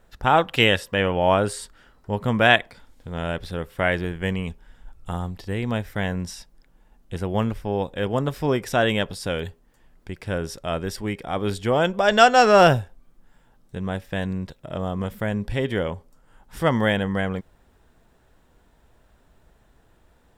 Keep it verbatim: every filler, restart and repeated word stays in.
Podcast, baby boys. Welcome back to another episode of Fries with Vinny. Um, today, my friends, is a wonderful, a wonderfully exciting episode because uh, this week I was joined by none other than my friend, uh, my friend Pedro from Random Rambling.